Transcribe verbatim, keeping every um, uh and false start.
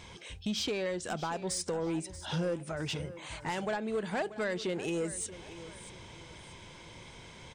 He shares a Bible Stories Hood version. And what I mean with Hood version is